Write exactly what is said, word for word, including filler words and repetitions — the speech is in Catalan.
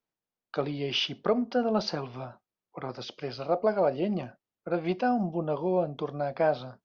Calia eixir prompte de la selva, però després arreplegar la llenya, per evitar un bonegó en tornar a casa.